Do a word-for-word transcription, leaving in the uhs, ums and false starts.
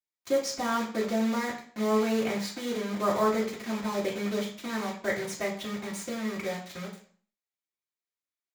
Ships bound for Denmark, Norway, and Sweden were ordered to come by the English Channel for inspection and steering directions.